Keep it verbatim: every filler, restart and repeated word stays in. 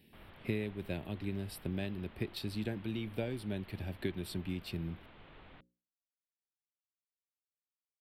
Here, with their ugliness, the men in the pictures, you don't believe those men could have goodness and beauty in them.